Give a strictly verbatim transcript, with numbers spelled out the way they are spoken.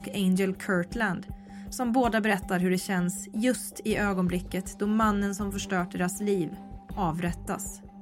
Angel Kirtland, som båda berättar hur det känns just i ögonblicket då mannen som förstört deras liv avrättas.